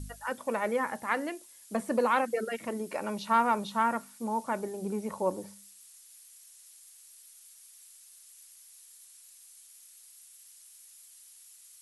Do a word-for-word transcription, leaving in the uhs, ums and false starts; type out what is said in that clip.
أدخل عليها أتعلّم، بس بالعربي الله يخلّيك، أنا مش هاع مش هاعرف مواقع بالإنجليزي خالص.